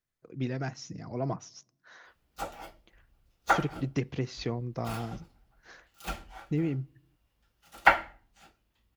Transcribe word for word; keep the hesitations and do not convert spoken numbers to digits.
Bilemezsin ya, olamazsın. Sürekli depresyonda, ne bileyim,